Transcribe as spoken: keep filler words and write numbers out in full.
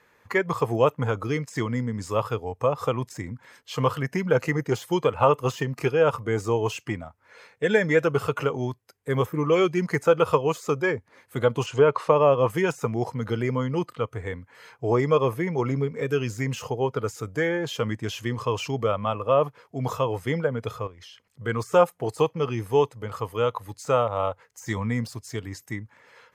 מתמקד בחבורת מהגרים ציונים ממזרח אירופה, חלוצים, שמחליטים להקים התיישבות על הר טרשים קרח באזור ראש פינה. אין להם ידע בחקלאות, הם אפילו לא יודעים כיצד לחרוש שדה, וגם תושבי הכפר הערבי הסמוך מגלים עוינות כלפיהם. רואים ערבים עולים עם עדר עיזים שחורות על השדה, שהמתיישבים חרשו בעמל רב ומחרבים להם את החריש. בנוסף, פורצות מריבות בין חברי הקבוצה הציונים סוציאליסטים,